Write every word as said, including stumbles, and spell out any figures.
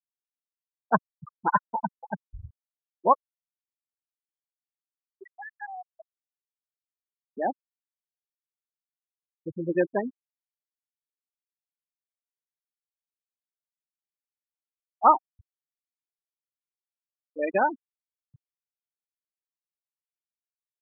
What? Yeah, this is a good thing. Oh, there you go.